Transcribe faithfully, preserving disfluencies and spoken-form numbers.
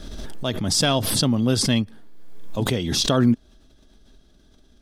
like myself, someone listening, okay, you're starting